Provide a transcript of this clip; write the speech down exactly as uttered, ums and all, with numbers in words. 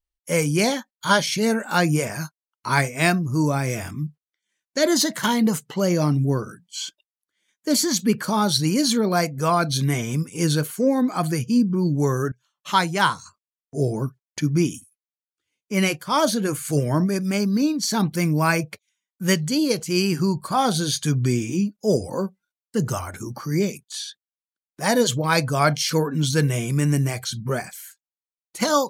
Ehyeh asher ahyeh, I am who I am, that is a kind of play on words. This is because the Israelite God's name is a form of the Hebrew word hayah, or to be. In a causative form, it may mean something like the deity who causes to be, or the God who creates. That is why God shortens the name in the next breath. Tell